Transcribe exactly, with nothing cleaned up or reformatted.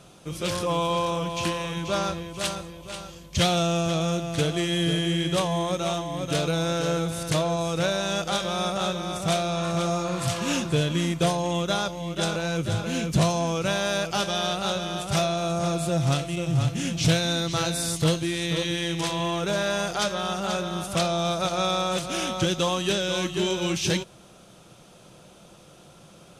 خاکی بر کدلی دارم گرفتار عمل فز دلی دارم گرفتار عمل فز همیشه مست و بیمار عمل فز گدای گوشه